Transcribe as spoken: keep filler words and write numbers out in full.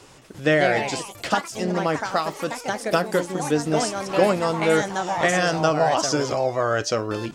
There, it just cuts into my profits. Not good for business. Going under, and the boss is over. It's a really